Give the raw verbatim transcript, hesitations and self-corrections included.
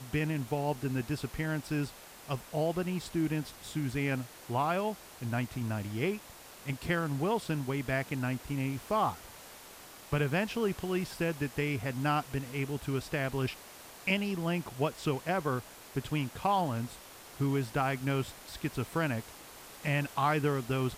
been involved in the disappearances of Albany students Suzanne Lyle in nineteen ninety-eight and Karen Wilson way back in nineteen eighty-five. But eventually police said that they had not been able to establish any link whatsoever between Collins, who is diagnosed schizophrenic, and either of those